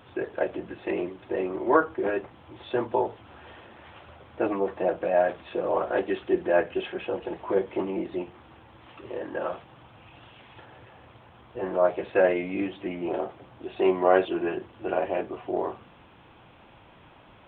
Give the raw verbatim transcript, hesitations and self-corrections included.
I did the same thing. It worked good. It's simple. Doesn't look that bad. So I just did that just for something quick and easy. And uh, and like I said, I used the uh, the same riser that that I had before.